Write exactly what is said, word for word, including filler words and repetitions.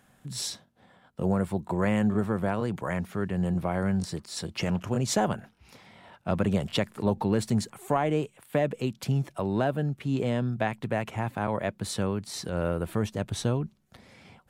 the wonderful Grand River Valley, Brantford and environs, it's uh, Channel twenty-seven. Uh, but again, check the local listings. Friday, February eighteenth, eleven p.m., back-to-back half-hour episodes. Uh, the first episode